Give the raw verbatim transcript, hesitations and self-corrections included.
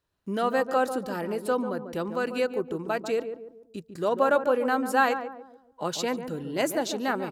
नवे कर सुदारणेचो मध्यमवर्गीय कुटुंबांचेर इतलो बरो परिणाम जायत अशें धल्लेंच नाशिल्लें हावें.